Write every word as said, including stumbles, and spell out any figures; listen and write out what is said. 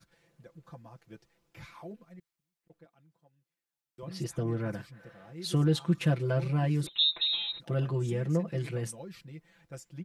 In der Uckermark wird kaum eine Glocke ankommen. Sí, está muy rara. Solo escuchar las radios por el gobierno, el resto.